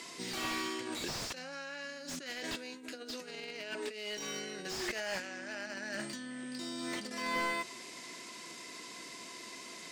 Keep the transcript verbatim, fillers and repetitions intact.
The stars that twinkles way up in the sky.